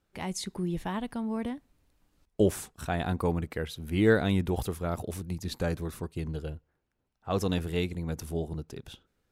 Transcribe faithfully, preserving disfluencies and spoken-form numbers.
Uitzoeken hoe je vader kan worden. Of ga je aankomende kerst weer aan je dochter vragen of het niet eens tijd wordt voor kinderen? Houd dan even rekening met de volgende tips.